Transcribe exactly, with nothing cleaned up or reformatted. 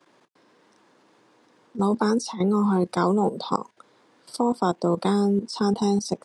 老闆請我去九龍塘科發道間餐廳食飯